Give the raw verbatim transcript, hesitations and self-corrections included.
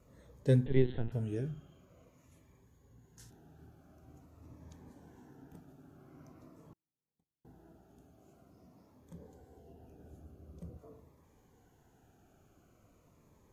Then three is confirmed here.